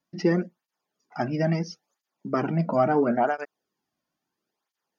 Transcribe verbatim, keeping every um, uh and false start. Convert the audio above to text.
Espetxean, agidanez, barneko arauen arabera,